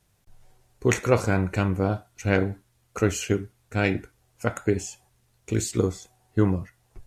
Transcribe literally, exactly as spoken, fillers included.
Pwll crochan, camfa, rhew, croesryw, caib, ffacbys, clustdlws, hiwmor.